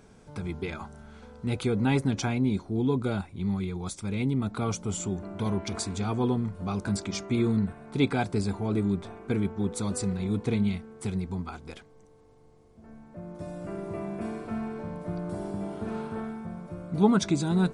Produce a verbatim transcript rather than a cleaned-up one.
Tavi Beo. Neki od najznačajnijih uloga imao je u ostvarenjima kao što su Doručak sa đavolom, Balkanski špijun, Tri karte za Hollywood, Prvi put sa ocem na jutrenje, Crni bombarder. Glumački zanat